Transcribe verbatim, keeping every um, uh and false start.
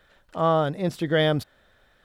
on Instagram.